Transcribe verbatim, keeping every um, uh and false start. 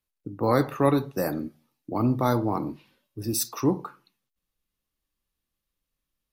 The boy prodded them, one by one, with his crook.